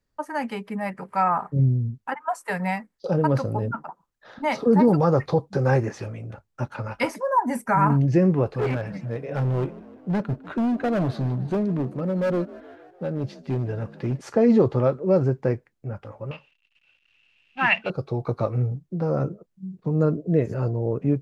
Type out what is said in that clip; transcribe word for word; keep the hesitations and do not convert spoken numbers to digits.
わせなきゃいけないとか、うん。ありましたよね。ありあと、こう、ましたね。なんか、ね、それでも台風、まだ取ってないですよ、みんな。なかなえ、か。そうなんですか？うん、全部は取れないですね。あの、なんか国からもその全部丸々何日っていうんじゃなくて、いつか以上取らは絶対なったのかな。5はい。日かとおかか。うん。だから、そんなね、あの、ゆ